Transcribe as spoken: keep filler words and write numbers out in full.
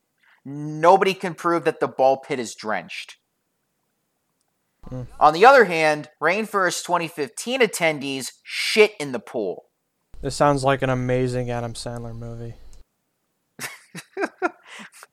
Nobody can prove that the ball pit is drenched. Mm. On the other hand, Rainforest twenty fifteen attendees shit in the pool. This sounds like an amazing Adam Sandler movie.